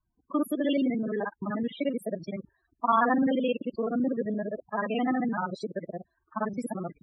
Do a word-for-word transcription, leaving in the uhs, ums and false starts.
കുറുക്കുകളിൽ നിന്നുള്ള മനുഷ്യ വിസർജ്യം പാളങ്ങളിലേക്ക് തുറന്നുവിടുന്നത് തടയണമെന്നാവശ്യപ്പെട്ട് ഹർജി സമർപ്പിച്ചു.